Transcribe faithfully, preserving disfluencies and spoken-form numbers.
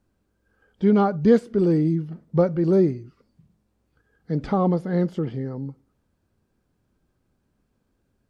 Do not disbelieve, but believe. And Thomas answered him,